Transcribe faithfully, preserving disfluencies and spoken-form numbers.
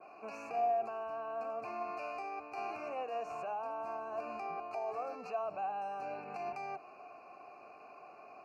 Sevmem yine de sen olunca ben